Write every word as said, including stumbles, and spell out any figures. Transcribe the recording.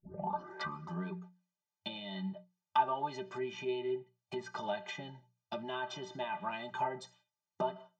to a group. And I've always appreciated his collection of not just Matt Ryan cards, but